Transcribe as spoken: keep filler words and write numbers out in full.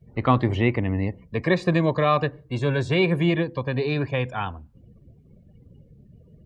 Ik kan het u verzekeren, meneer. De Christendemocraten die zullen zegevieren tot in de eeuwigheid. Amen.